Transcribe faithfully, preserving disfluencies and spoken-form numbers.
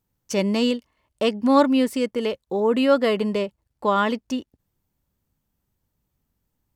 ചെന്നൈയിൽ Egmore മ്യൂസിയത്തിലെ audio ഗൈഡിൻറെ quality